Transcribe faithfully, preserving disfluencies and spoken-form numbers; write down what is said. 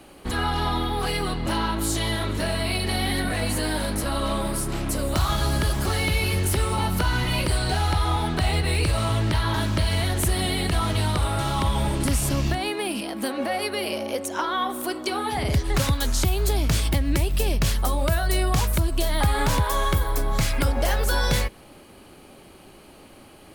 It's off with your head. Gonna change it and make it a world you won't forget. No damsel